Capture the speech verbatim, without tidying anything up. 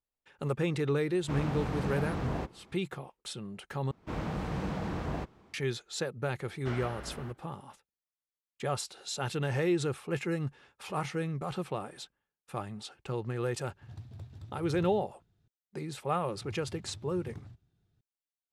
and the painted ladies mingled with red admirals, peacocks, and common bushes set back a few yards from the path. Just sat in a haze of flittering, fluttering butterflies, Fiennes told me later. I was in awe. These flowers were just exploding.